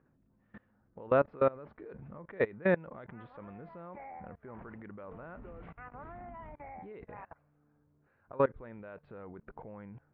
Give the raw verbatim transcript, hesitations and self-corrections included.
Well, that's uh, that's good. Okay, then I can just summon this out, and I'm feeling pretty good about that. Yeah. I like playing that uh, with the coin.